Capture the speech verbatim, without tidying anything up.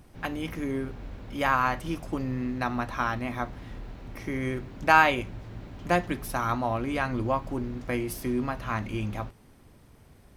อันนี้คือยาที่คุณนำมาทานเนี่ยครับคือได้ได้ปรึกษาหมอหรือยังหรือว่าคุณไปซื้อมาทานเองครับ